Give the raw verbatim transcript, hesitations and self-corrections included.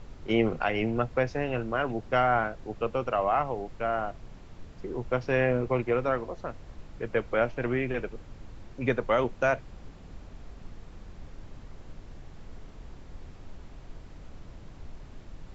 Y hay más peces en el mar, busca, busca otro trabajo, busca, sí, busca hacer cualquier otra cosa que te pueda servir y que te, y que te pueda gustar.